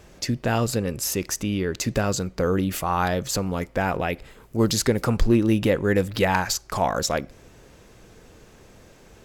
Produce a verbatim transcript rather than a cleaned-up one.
two thousand sixty or two thousand thirty-five, something like that. Like, we're just going to completely get rid of gas cars. Like,